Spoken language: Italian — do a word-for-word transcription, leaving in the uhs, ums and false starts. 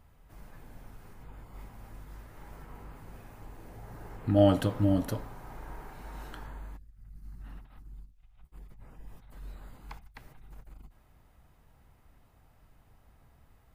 Molto, molto.